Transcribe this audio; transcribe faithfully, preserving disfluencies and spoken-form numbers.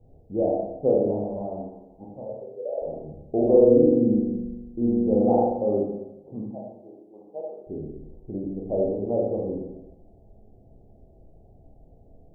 Yeah, so um, I'm trying to figure it out. Although maybe is the lack of competitive integrity to these proposals, and that's something